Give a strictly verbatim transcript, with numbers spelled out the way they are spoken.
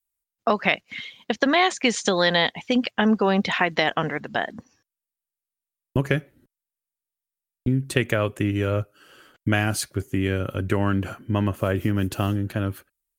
Okay. If the mask is still in it, I think I'm going to hide that under the bed. Okay. You take out the uh, mask with the uh, adorned mummified human tongue and kind of